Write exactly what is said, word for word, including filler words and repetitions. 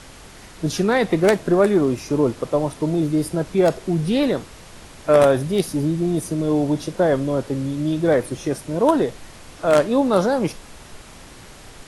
начинает играть превалирующую роль, потому что мы здесь на пи от у делим, э, здесь из единицы мы его вычитаем, но это не, не играет существенной роли, э, и умножаем еще